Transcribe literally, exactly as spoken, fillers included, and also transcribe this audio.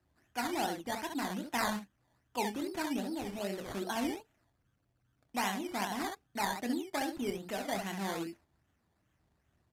có lợi cho cách mạng nước ta. Cũng chính trong những ngày hè lịch sử ấy, Đảng và Bác đã tính tới chuyện trở về Hà Nội.